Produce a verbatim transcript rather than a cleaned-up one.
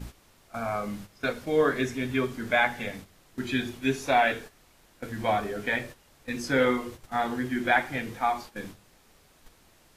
Um, step four is going to deal with your back hand, which is this side of your body, okay? And so um, we're going to do a backhand top spin.